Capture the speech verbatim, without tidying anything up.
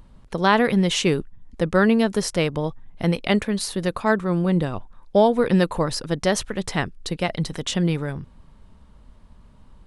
The ladder in the chute, the burning of the stable, and the entrance through the card-room window all were in the course of a desperate attempt to get into the chimney room.